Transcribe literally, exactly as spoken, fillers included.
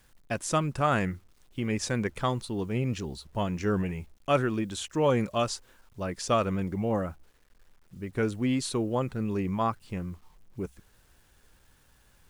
At some time he may send a council of angels upon Germany, utterly destroying us like Sodom and Gomorrah, because we so wantonly mock him with